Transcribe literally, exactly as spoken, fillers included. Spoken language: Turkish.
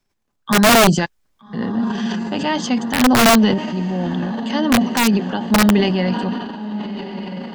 Anlamayacak dedi ve gerçekten de onun dediği gibi oluyor. Kendimi o kadar yıpratmama bile gerek yok.